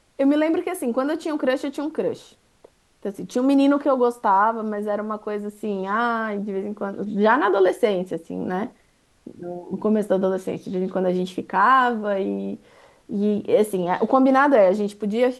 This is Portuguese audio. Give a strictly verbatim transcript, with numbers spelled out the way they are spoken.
Eu me lembro que assim, quando eu tinha um crush, eu tinha um crush. Então, assim, tinha um menino que eu gostava, mas era uma coisa assim, ai, de vez em quando. Já na adolescência, assim, né? No começo da adolescência, de vez em quando a gente ficava e, e assim, a- o combinado é, a gente podia